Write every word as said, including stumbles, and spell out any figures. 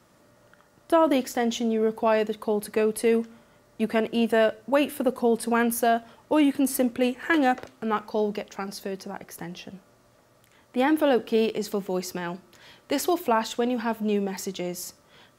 Dial the extension you require the call to go to. You can either wait for the call to answer, or you can simply hang up and that call will get transferred to that extension. The envelope key is for voicemail. This will flash when you have new messages.